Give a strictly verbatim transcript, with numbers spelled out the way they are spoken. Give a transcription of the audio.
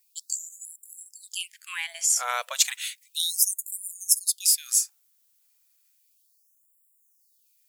com elas. Ah, pode crer. Com as pessoas.